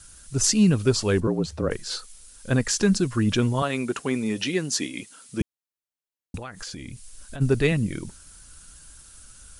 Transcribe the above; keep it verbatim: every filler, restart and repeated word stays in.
The scene of this labor was Thrace, an extensive region lying between the Aegean Sea, the Black Sea, and the Danube.